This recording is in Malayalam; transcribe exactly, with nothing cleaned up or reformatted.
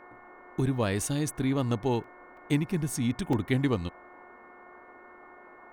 ഒരു വയസ്സായ സ്ത്രീ വന്നപ്പോ എനിക്ക് എന്റെ സീറ്റ് കൊടുക്കേണ്ടി വന്നു.